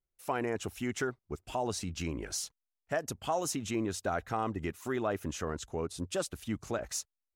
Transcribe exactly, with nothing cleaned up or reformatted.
financial future with Policy Genius. Head to policy genius dot com to get free life insurance quotes in just a few clicks.